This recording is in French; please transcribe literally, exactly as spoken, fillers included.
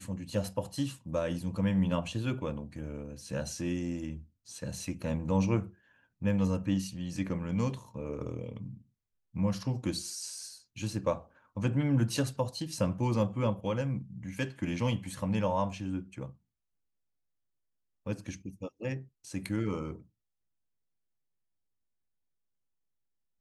font du tir sportif, bah ils ont quand même une arme chez eux, quoi. Donc euh, c'est assez, c'est assez quand même dangereux. Même dans un pays civilisé comme le nôtre, euh, moi je trouve que c'est- je sais pas. En fait, même le tir sportif, ça me pose un peu un problème du fait que les gens ils puissent ramener leur arme chez eux, tu vois. En fait, ce que je préférerais, c'est que euh,